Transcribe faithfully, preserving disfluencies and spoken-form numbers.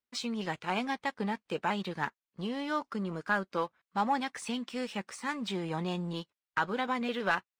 主義が耐え難くなってバイルがニューヨークに向かうと、間もなくせんきゅうひゃくさんじゅうよねんにアブラバネルは